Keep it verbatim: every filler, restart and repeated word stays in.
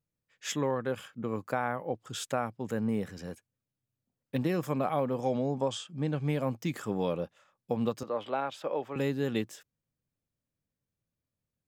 slordig door elkaar opgestapeld en neergezet. Een deel van de oude rommel was min of meer antiek geworden, omdat het als laatste overleden lid